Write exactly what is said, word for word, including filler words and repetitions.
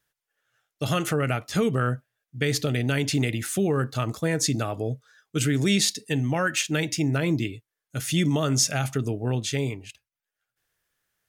The Hunt for Red October, based on a nineteen eighty-four Tom Clancy novel, was released in March nineteen ninety, a few months after the world changed.